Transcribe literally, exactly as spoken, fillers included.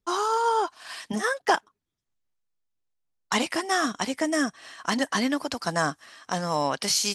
ああ、なんか、あれかなあれかなあの、あれのことかなあの、私、